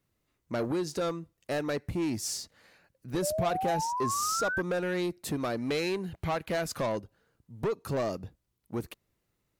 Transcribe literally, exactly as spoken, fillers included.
my wisdom, and my peace. This podcast is supplementary to my main podcast called Book Club with